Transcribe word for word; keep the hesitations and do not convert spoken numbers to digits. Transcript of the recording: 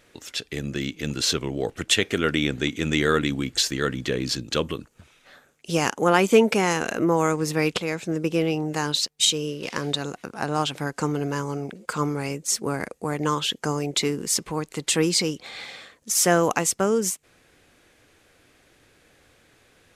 in the in the Civil War, particularly in the in the early weeks, the early days in Dublin. Yeah, well, I think uh, Maura was very clear from the beginning that she and a, a lot of her Cumann na Mabhainn comrades were, were not going to support the treaty. So I suppose